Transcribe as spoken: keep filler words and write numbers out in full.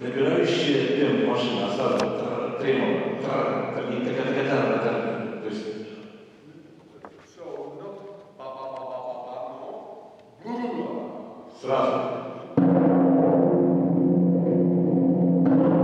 Набирающая темп машина, сразу тремор, то есть... Сразу.